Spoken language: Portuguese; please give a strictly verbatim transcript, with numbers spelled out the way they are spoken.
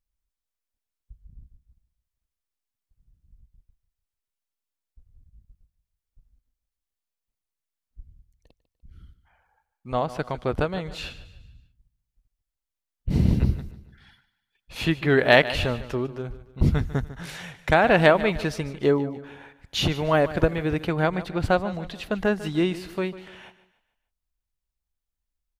Nossa, completamente. Figure action, tudo. Cara, realmente, assim, eu tive uma época da minha vida que eu realmente gostava muito de fantasia e isso foi